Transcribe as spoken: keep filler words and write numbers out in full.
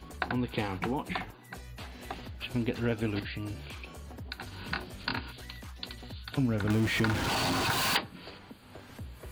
on the counter watch, so we can get the revolutions. One revolution.